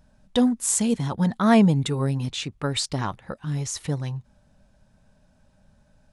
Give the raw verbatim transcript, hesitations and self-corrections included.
"Don't say that when I'm enduring it," she burst out, her eyes filling.